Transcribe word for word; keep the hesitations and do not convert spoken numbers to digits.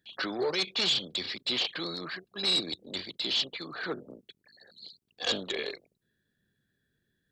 true or it isn't. If it is true, you should believe it, and if it isn't, you shouldn't. And uh,